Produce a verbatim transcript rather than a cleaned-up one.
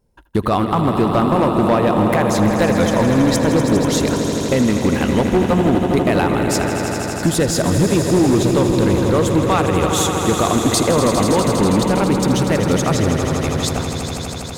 joka on ammatiltaan valokuvaaja, on kärsinyt terveysongelmista jo vuosia, ennen kuin hän lopulta muutti elämänsä. Kyseessä on hyvin kuuluisa tohtori Rosmi Barrios, joka on yksi Euroopan luotetuimmista ravitsemus- ja terveysasiantuntijoista.